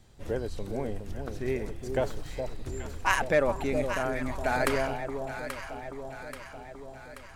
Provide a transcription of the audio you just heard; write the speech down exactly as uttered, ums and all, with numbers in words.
Son muy, muy sí, escasos. Ah, pero aquí en esta, en esta área